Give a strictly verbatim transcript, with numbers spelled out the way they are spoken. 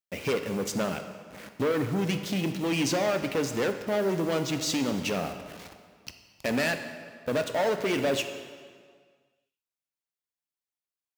a hit and what's not. Learn who the key employees are because they're probably the ones you've seen on the job. And that, well, that's all the free advice